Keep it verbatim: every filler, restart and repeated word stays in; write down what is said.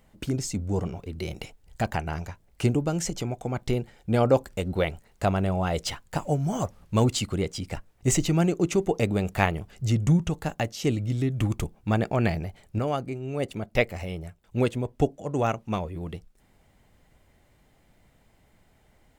pien sibuor no e dende kaka nanga. Kendo bang' seche moko matin ne odok e gweng' kama ne oae cha ka omor ma ochikore achika. E seche mane ochopo e gweng' kanyo, ji duto ka achiel gi le duto mane onene noa gi ng'wech matek ahinya, ng'wech ma pok odwar ma oyude.